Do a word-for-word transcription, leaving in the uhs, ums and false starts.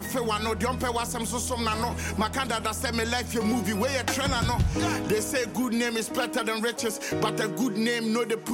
Fe wa no diompe wasem so som na no. Makanda da say me life a movie where a trailer no. They say good name is better than riches, but a good name no the